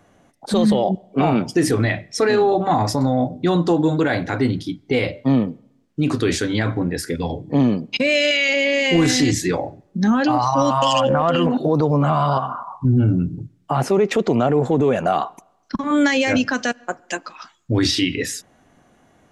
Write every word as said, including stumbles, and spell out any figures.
そうそう。うん。ですよね。それをまあ、そのよん等分ぐらいに縦に切って、うん、肉と一緒に焼くんですけど、うん、へー。美味しいですよ。なるほど。なるほどな。うん。あ、それちょっとなるほどやな。そんなやり方だったか。美味しいです。